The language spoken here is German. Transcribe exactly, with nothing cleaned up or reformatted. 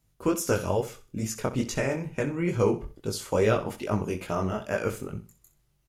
Kurz darauf ließ Kapitän Henry Hope das Feuer auf die Amerikaner eröffnen.